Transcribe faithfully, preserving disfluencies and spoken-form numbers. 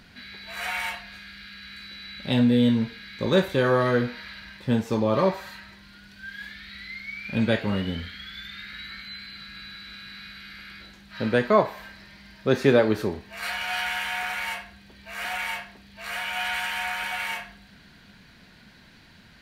And then the left arrow turns the light off and back on again. And back off. Let's hear that whistle.